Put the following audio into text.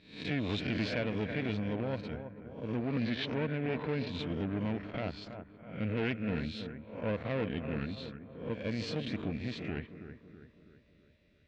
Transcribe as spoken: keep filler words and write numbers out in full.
She was to be said of the figures in the water, of the woman's extraordinary acquaintance with the remote past, and her ignorance, or apparent ignorance, of any subsequent history.